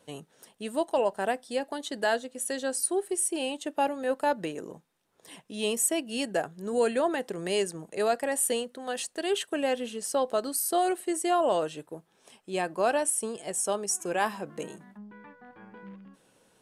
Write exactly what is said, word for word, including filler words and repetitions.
E vou colocar aqui a quantidade que seja suficiente para o meu cabelo. E em seguida, no olhômetro mesmo, eu acrescento umas três colheres de sopa do soro fisiológico. E agora sim é só misturar bem.